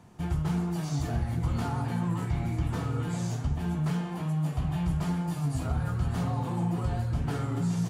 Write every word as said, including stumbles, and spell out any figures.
Time to call the windows.